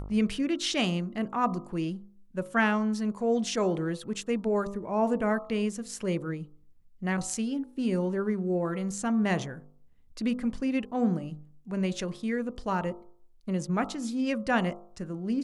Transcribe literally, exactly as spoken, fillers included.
The imputed shame and obloquy, the frowns and cold shoulders which they bore through all the dark days of slavery, now see and feel their reward in some measure, to be completed only when they shall hear the plaudit, inasmuch as ye have done it to the least